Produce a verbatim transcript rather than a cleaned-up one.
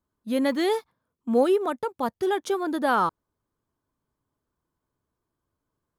என்னது, மொய் மட்டும் பத்து லட்சம் வந்ததா?